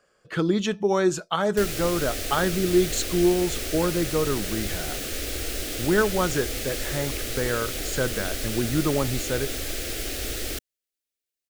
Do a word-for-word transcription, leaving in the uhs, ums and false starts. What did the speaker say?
Collegiate boys either go to Ivy League schools or they go to rehab. Where was it that Hank Baer said that? And were you the one who said it?